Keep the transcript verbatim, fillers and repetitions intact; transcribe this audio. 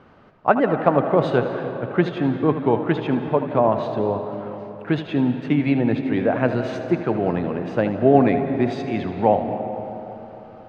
I've never come across a, a Christian book or Christian podcast or Christian T V ministry that has a sticker warning on it saying, warning, this is wrong.